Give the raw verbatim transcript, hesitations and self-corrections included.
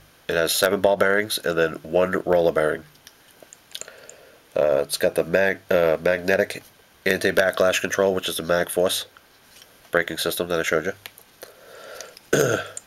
It has seven ball bearings and then one roller bearing. Uh, it's got the mag uh, magnetic anti-backlash control, which is the MagForce braking system that I showed you.